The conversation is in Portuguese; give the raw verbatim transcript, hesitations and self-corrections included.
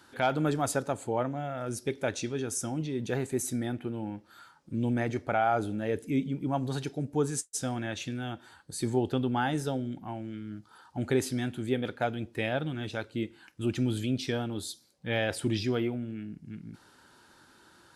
Mas de uma certa forma as expectativas já são de, de arrefecimento no, no médio prazo, né? e, e uma mudança de composição, né? A China se voltando mais a um, a um, a um crescimento via mercado interno, né? Já que nos últimos vinte anos é, surgiu aí um... um